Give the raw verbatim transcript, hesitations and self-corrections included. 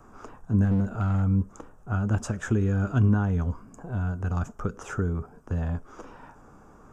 and then um, uh, that's actually a, a nail uh, that I've put through there.